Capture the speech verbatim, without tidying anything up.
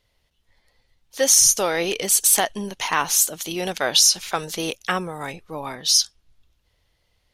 This story is set in the past of the universe from the Amorite Wars.